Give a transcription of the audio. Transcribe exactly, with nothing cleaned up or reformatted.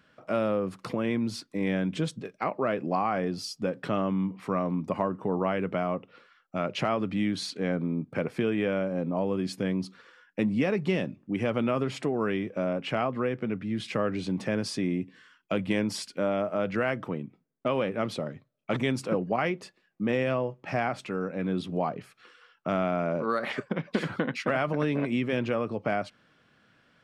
of claims and just outright lies that come from the hardcore right about uh, child abuse and pedophilia and all of these things. And yet again, we have another story, uh, child rape and abuse charges in Tennessee against uh, a drag queen. Oh, wait, I'm sorry. Against a white male pastor and his wife. Uh, right. Traveling evangelical pastor.